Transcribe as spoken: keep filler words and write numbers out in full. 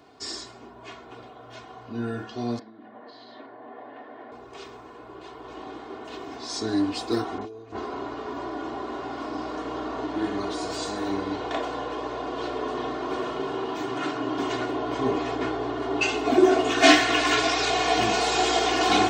Mirror closet. Same stackable. Pretty much the same. Cool.